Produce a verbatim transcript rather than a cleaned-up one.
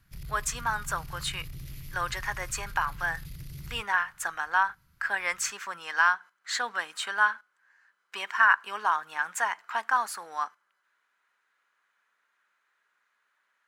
我急忙走过去，搂着她的肩膀问：丽娜，怎么了？客人欺负你了？受委屈了？别怕，有老娘在，快告诉我。